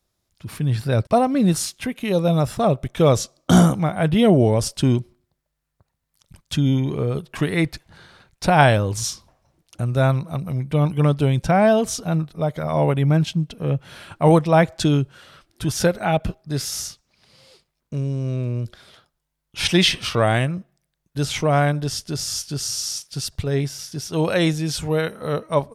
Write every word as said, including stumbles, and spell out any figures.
to finish that. But I mean, it's trickier than I thought, because my idea was to to uh, create tiles. And then I'm, I'm gonna doing tiles, and like I already mentioned, uh, I would like to to set up this um, Schlich shrine, this shrine, this this this this place, this oasis where uh, of